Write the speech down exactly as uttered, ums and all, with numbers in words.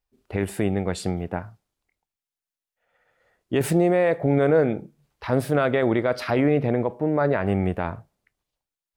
될 수 있는 것입니다. 예수님의 공로는 단순하게 우리가 자유인이 되는 것뿐만이 아닙니다.